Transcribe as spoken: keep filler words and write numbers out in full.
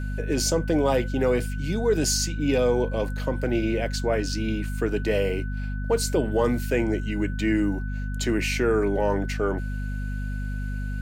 is something like, you know, if you were the C E O of company X Y Z for the day, what's the one thing that you would do to assure long-term